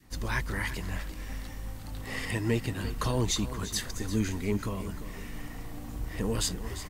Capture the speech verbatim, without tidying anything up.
It's Blackrack and, uh, and making a calling sequence with the illusion game call. And it wasn't.